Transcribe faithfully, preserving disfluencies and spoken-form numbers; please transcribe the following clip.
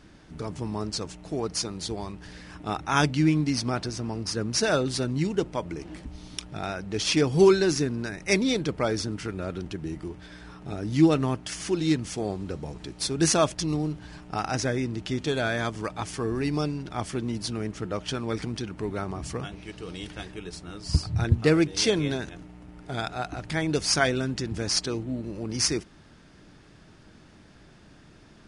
governments, of courts and so on, uh, arguing these matters amongst themselves, and you, the public, uh, the shareholders in uh, any enterprise in Trinidad and Tobago, uh, you are not fully informed about it. So this afternoon, uh, as I indicated, I have Afra Raymond. Afra needs no introduction. Welcome to the program, Afra. Thank you, Tony. Thank you, listeners. And Derek Chin, uh, a, a kind of silent investor who only saved